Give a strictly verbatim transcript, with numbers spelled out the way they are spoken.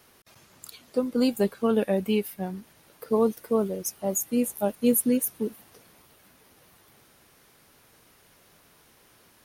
Don't believe the caller I D from cold callers, as these are easily spoofed.